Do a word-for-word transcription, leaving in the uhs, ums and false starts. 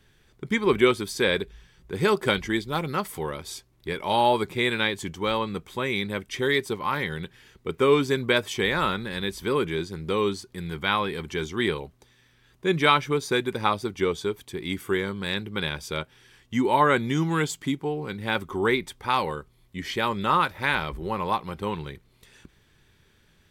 The people of Joseph said, "The hill country is not enough for us. Yet all the Canaanites who dwell in the plain have chariots of iron, but those in Beth-shean and its villages, and those in the valley of Jezreel." Then Joshua said to the house of Joseph, to Ephraim and Manasseh, "You are a numerous people and have great power. You shall not have one allotment only.